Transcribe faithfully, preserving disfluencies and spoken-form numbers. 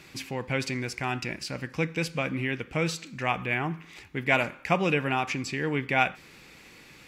for posting this content. So if I click this button here, the post drop down, we've got a couple of different options here. We've got